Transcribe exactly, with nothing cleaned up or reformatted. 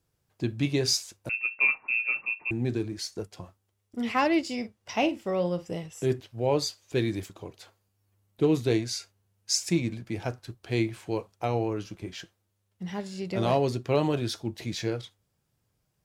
the biggest in the Middle East at that time. How did you pay for all of this? It was very difficult. Those days, still, we had to pay for our education. And how did you do and it? And I was a primary school teacher.